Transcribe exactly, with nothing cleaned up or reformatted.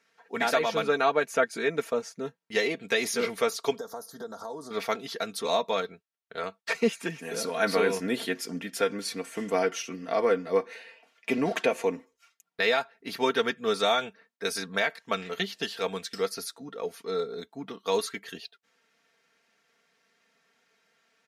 Und ich sag mal, schon seinen Arbeitstag zu Ende fast, ne? Ja eben, da ist ja schon fast, kommt er fast wieder nach Hause, da fange ich an zu arbeiten. Ja. Richtig. Ja, ja. So einfach so. Ist nicht. Jetzt um die Zeit müsste ich noch fünfeinhalb Stunden arbeiten, aber genug davon. Naja, ich wollte damit nur sagen, das merkt man richtig, Ramonski, du hast das gut auf äh, gut rausgekriegt.